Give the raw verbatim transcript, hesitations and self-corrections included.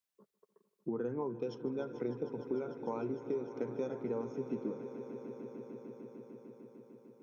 Hurrengo hauteskundeak Frente Popular koalizio ezkertiarrak irabazi zituen.